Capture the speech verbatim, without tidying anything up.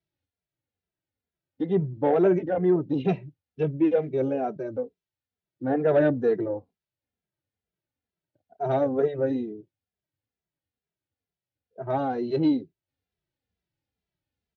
क्योंकि बॉलर की कमी होती है जब भी हम खेलने आते हैं तो। मैंने कहा भाई अब देख लो। हाँ वही वही। हाँ यही।